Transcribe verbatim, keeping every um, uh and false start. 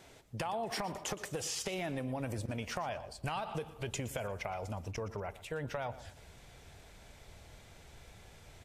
Donald Trump took the stand in one of his many trials, not the, the two federal trials, not the Georgia racketeering trial,